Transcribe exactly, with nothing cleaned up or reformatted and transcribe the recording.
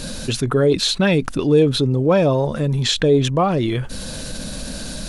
There's the great snake that lives in the well, and he stays by you.